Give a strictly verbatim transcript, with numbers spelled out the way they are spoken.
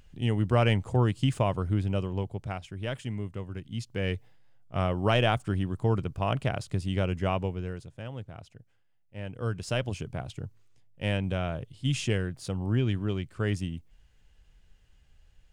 you know, we brought in Corey Kefauver, who's another local pastor. He actually moved over to East Bay uh, right after he recorded the podcast because he got a job over there as a family pastor and or a discipleship pastor. And uh, he shared some really, really crazy